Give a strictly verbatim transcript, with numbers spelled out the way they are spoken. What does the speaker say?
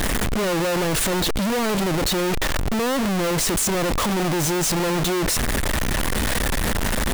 Well, well, my friend, you are at liberty. Lord knows it's not a common disease among dukes.